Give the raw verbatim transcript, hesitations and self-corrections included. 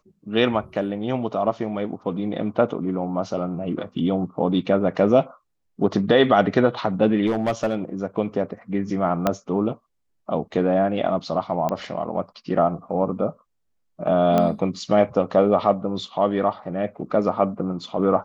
غير ما تكلميهم وتعرفي هم يبقوا فاضيين امتى، تقولي لهم مثلا هيبقى في يوم فاضي كذا كذا، وتبداي بعد كده تحددي اليوم. مثلا اذا كنت هتحجزي مع الناس دول او كده. يعني انا بصراحه ما اعرفش معلومات كتير عن الحوار ده. آه مم. كنت سمعت كذا حد من صحابي راح هناك، وكذا حد من صحابي راح